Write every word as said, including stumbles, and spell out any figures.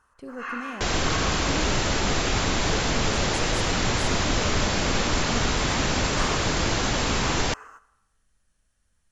To her command.